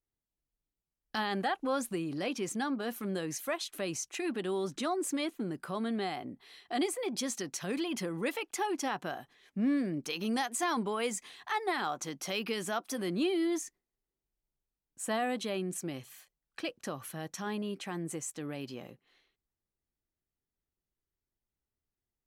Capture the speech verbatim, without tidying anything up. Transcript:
And that was the latest number from those fresh-faced troubadours John Smith and the Common Men. And isn't it just a totally terrific toe tapper? Mmm, digging that sound, boys. And now to take us up to the news. Sarah Jane Smith clicked off her tiny transistor radio.